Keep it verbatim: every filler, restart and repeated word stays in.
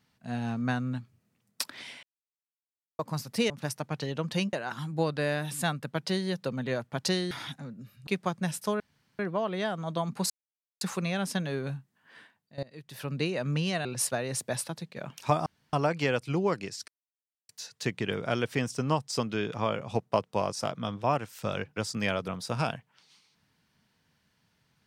Eh, men jag konstaterar att de flesta partier, de tänker, både Centerpartiet och Miljöpartiet, på att nästa år är det val igen. Och de positionerar sig nu eh, utifrån det mer än Sveriges bästa, tycker jag. Har alla agerat logiskt, tycker du? Eller finns det något som du har hoppat på, så här, men varför resonerade de så här?